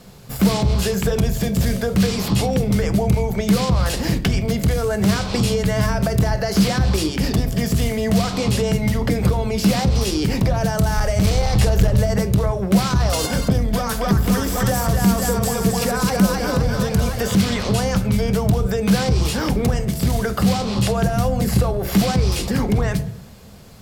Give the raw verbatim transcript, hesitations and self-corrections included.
Phones as I listen to the bass boom, it will move me on, keep me feeling happy in a habitat that's shabby. If you see me walking, then you can call me Shaggy. Got a lot of hair cause I let it grow wild. Been rockin' freestyle since I was a child. Underneath the street lamp, middle of the night. Went to the club but I only saw a fight. Went